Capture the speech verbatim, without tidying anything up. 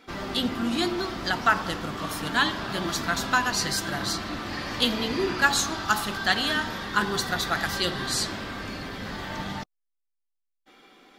incluyendo la parte proporcional de nuestras pagas extras. En ningún caso afectaría a nuestras vacaciones.